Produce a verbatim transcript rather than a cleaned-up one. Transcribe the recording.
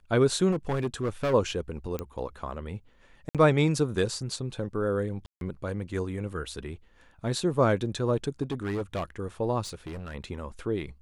I was soon appointed to a fellowship in political economy, and by means of this and some temporary employment by McGill University, I survived until I took the degree of Doctor of Philosophy in nineteen oh three.